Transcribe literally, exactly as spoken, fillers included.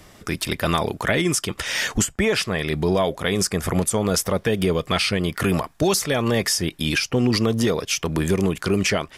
и телеканалы украинские. Успешная ли была украинская информационная стратегия в отношении Крыма после аннексии и что нужно делать, чтобы вернуть крымчан?